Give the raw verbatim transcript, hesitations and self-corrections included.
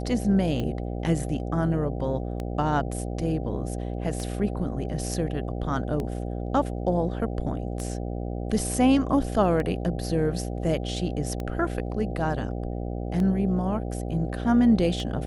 is made, as the Honorable Bob Stables has frequently asserted upon oath, of all her points. The same authority observes that she is perfectly got up, and remarks in commendation of